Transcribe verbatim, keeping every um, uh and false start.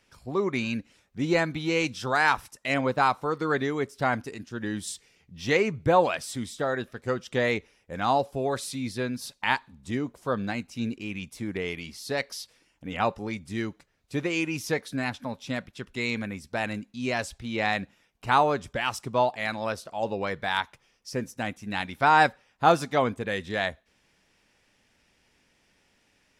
including the N B A draft. And without further ado, it's time to introduce Jay Bilas, who started for Coach K in all four seasons at Duke from nineteen eighty-two to eighty-six. And he helped lead Duke to the eighty-six national championship game. And he's been an E S P N college basketball analyst all the way back since nineteen ninety-five. How's it going today, Jay?